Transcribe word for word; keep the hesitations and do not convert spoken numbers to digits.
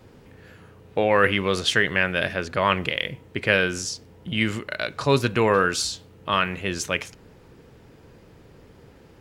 or he was a straight man that has gone gay, because you've uh, closed the doors on his like